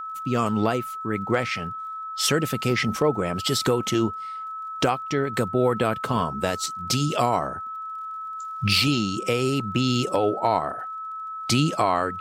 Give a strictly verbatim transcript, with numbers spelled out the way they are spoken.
beyond life regression certification programs, just go to D R Gabor dot com. That's D R G A B O R. D R